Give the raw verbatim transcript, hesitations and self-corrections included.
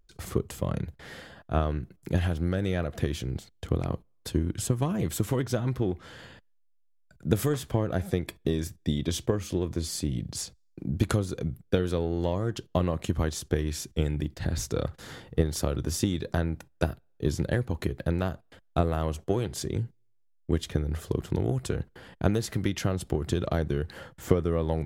foot fine. Um, it has many adaptations to allow it to survive. So, for example, the first part, I think, is the dispersal of the seeds. Because there's a large unoccupied space in the testa inside of the seed, and that is an air pocket, and that allows buoyancy, which can then float on the water. And this can be transported either further along